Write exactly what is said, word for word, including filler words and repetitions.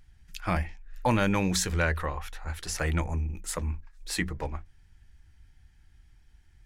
Hi. On a normal civil aircraft, I have to say, not on some super bomber.